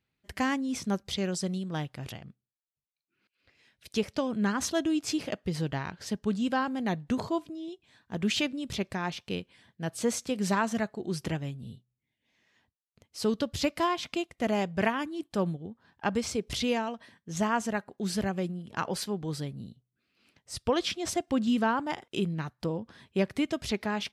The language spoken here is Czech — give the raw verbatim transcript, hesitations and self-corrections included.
Setkání s nadpřirozeným lékařem. V těchto následujících epizodách se podíváme na duchovní a duševní překážky na cestě k zázraku uzdravení. Jsou to překážky, které brání tomu, aby si přijal zázrak uzdravení a osvobození. Společně se podíváme i na to, jak tyto překážky